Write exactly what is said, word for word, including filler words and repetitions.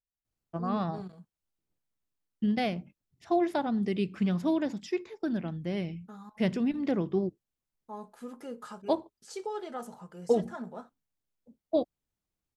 응, 잖아. 응. 근데 서울 사람들이 그냥 서울에서 출퇴근을 한대. 아, 그냥 좀 힘들어도. 아, 그렇게 가기, 어? 시골이라서 가기 어, 싫다는 거야? 어,